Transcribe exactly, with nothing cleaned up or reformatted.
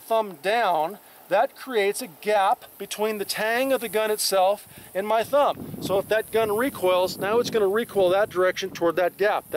thumb down, that creates a gap between the tang of the gun itself and my thumb. So if that gun recoils, now it's going to recoil that direction toward that gap.